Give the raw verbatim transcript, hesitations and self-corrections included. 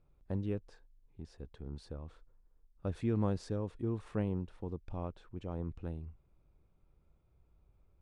And yet, he said to himself, I feel myself ill-framed for the part which I am playing.